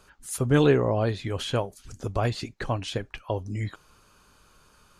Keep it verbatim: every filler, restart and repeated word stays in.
Familiarize yourself with the basic concept of nuclear.